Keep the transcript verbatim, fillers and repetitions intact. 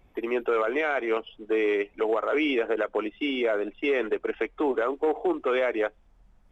mantenimiento de balnearios, de los guardavidas, de la policía, del C I E N, de prefectura, un conjunto de áreas